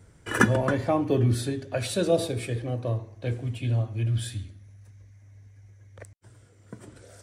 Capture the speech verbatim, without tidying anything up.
No a nechám to dusit, až se zase všechna ta tekutina vydusí.